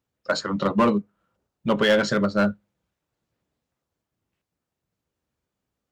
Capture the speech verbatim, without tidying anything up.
hacer un transbordo. No podían hacer más nada.